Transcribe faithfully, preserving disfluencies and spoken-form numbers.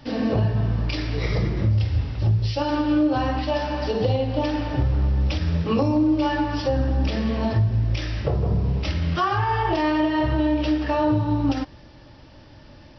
Sun lights up the daytime, moon lights up the night. I light up when you come.